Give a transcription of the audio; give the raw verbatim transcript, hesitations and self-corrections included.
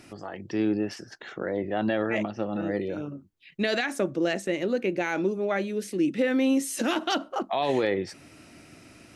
I was like, dude, this is crazy. I never heard myself on the radio. No, that's a blessing. And look at God moving while you asleep. Hear me? So always.